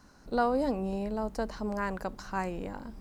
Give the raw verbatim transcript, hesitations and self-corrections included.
แล้วอย่างนี้เราจะทำงานกับใครอ่ะ